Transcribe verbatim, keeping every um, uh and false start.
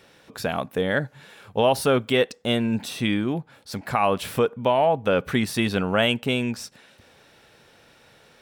out there. We'll also get into some college football, the preseason rankings,